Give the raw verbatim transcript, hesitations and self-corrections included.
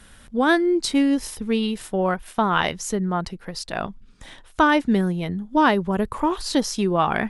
One, two, three, four, five, said Monte Cristo. Five million. Why, what a crossus you are!